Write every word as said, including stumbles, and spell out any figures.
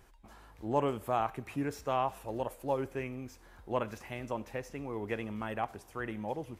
A lot of uh, computer stuff, a lot of flow things, a lot of just hands-on testing where we're getting them made up as three D models with